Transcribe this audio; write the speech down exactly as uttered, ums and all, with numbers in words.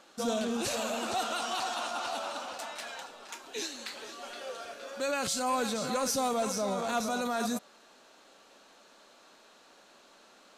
ببخشید آقا جان یا صاحب الزمان اول مجلس